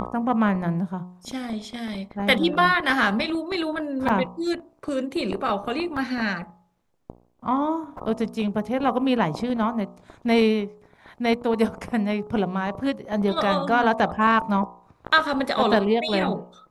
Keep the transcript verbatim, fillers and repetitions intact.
ต้องประมาณนั้นนะคะใช่ใช่ได้แต่ที่บ้านเลยนะคะไม่รู้ไม่รู้มันมันเป็นพืค่ะชพื้นถิ่นหรือเปล่าเขาเรียกมหาดอ๋อเออแต่จริงประเทศเราก็มีหลายชื่อเนาะในในในตัวเดียวกันในผลไม้พืชอันเดียวกันเออเออก็แล้วแต่ภาคเนาะอ่ะค่ะมันจะอแล้วแต่อกรสเรียกเลย เปรี้ยว